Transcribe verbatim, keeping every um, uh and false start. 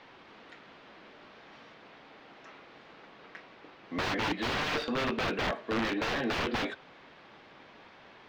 Maybe just a little bit of dark brown in there, and that would make